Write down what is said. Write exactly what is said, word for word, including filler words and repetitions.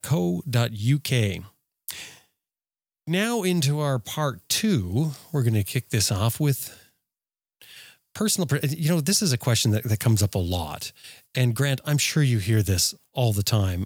co dot U K. Now into our part two, we're going to kick this off with personal, you know, this is a question that, that comes up a lot. And Grant, I'm sure you hear this all the time.